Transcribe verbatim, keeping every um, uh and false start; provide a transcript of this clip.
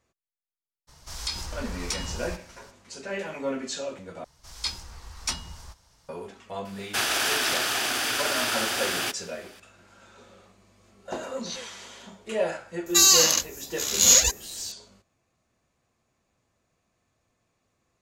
Me again today. Today I'm going to be talking about on the I don't know how to play with it today. Um, yeah, it was uh, it was different. It was